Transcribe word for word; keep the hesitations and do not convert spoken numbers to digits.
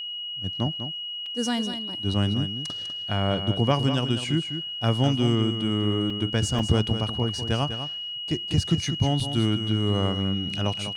maintenant, non ? Deux ans et demi. Ouais. Deux ans et demi. Euh, donc on va revenir dessus. Avant de, de, de passer un peu à ton parcours, et cetera. Qu'est-ce que tu penses de... de euh, alors tu,